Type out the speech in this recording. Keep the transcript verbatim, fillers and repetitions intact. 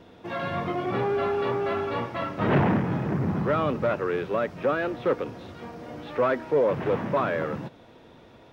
Ground batteries, like giant serpents, strike forth with fire and